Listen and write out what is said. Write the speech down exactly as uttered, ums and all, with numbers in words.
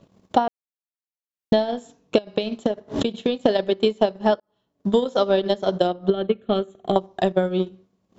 Partners campaigns featuring celebrities have helped boost awareness of the bloody cause of Avery.